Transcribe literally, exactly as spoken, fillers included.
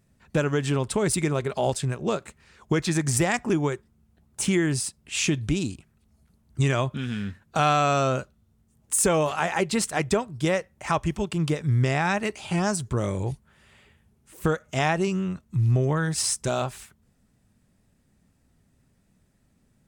that original toy. So you get like an alternate look, which is exactly what tiers should be, you know? Mm-hmm. Uh, so I, I just, I don't get how people can get mad at Hasbro for adding more stuff